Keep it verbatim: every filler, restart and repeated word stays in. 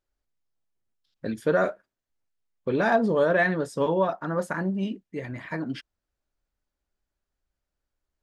الفرق كلها عيال صغيرة يعني، بس هو أنا بس عندي يعني حاجة